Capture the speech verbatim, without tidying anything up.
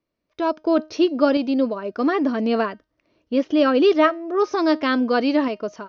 टपको ठिक गरिदिनु भएकोमा धन्यवाद। यसले अहिले राम्रोसँग काम गरिरहेको छ।